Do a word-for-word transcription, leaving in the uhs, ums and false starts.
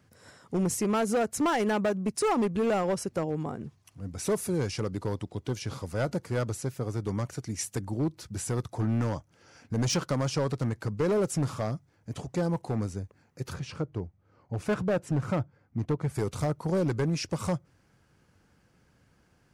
ומשימה זו עצמה אינה בת ביצוע מבלי להרוס את הרומן. בסוף של הביקורת הוא כותב שחוויית הקריאה בספר הזה דומה קצת להסתגרות בסרט קולנוע. למשך כמה שעות אתה מקבל על עצמך את חוקי המקום הזה, את חשכתו. הופך בעצמך מתוקף היותך הקורא לבן משפחה.